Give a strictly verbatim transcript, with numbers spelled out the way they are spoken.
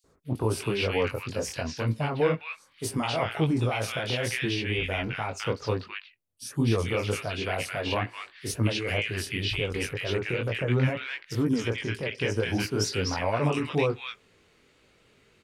utolsó éve volt a Fidesz szempontjából, és már a Covid-válság első évében látszott, hogy súlyos gazdasági válság van, és a megélhetési kérdések előtérbe kerülnek. Ez úgy nézett, hogy kétezer-húsz őszén már harmadik volt,